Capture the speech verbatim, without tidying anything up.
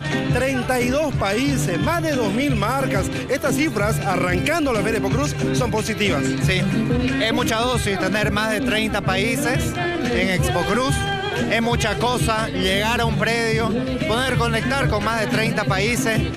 treinta y dos países, más de dos mil marcas. Estas cifras, arrancando la Feria Epocruz, son positivas. Sí, es mucha dosis tener más de treinta países en Expocruz. Es mucha cosa llegar a un predio, poder conectar con más de treinta países.